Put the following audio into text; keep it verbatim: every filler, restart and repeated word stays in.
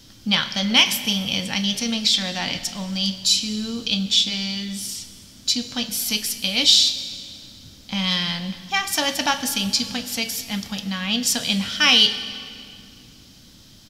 Now, the next thing is I need to make sure that it's only two inches, two point six-ish. And yeah, so it's about the same, two point six and zero point nine. So in height,